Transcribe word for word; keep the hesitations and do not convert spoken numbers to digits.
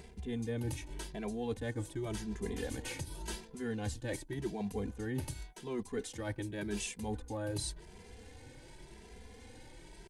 ten damage, and a wall attack of two hundred twenty damage. Very nice attack speed at one point three, low crit strike and damage multipliers.